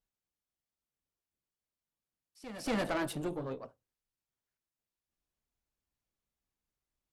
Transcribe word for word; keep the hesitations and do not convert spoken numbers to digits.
现在现在当然全中国都有了。